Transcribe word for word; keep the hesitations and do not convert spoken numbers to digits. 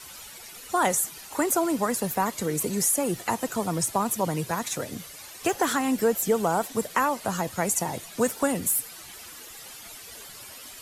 Plus, Quince only works with factories that use safe, ethical, and responsible manufacturing. Get the high-end goods you'll love without the high price tag with Quince.